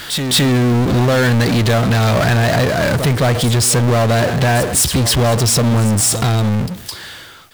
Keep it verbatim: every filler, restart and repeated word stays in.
to, to learn that you don't know. And I, I, I think, like you just said, well, that, that speaks well to someone's um,